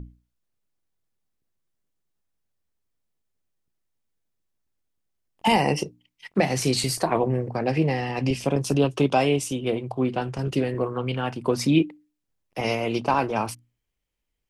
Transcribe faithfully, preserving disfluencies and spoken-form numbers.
Eh, sì. Beh, sì, ci sta comunque. Alla fine, a differenza di altri paesi che- in cui i cantanti vengono nominati così, eh, l'Italia